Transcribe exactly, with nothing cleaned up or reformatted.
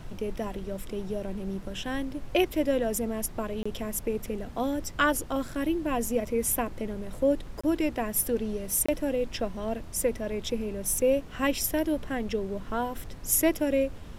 دریافت یارانه می باشند، ابتدا لازم است برای کسب اطلاعات از آخرین وضعیت ثبت نام خود کد دستوری ستاره چهار ستاره چهل و سه هشتصد و پنجاه و هفت ستاره